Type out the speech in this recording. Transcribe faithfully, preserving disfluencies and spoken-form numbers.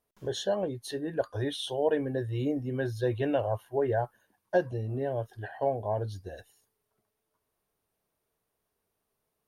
Maca yettili leqdic sɣur yimnadiyen d yimazzagen ɣef waya ad d-nini tleḥḥu ɣer sdat.